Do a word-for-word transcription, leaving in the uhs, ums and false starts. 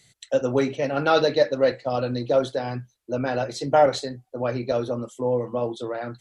at the weekend. I know they get the red card and he goes down, Lamela. It's embarrassing the way he goes on the floor and rolls around.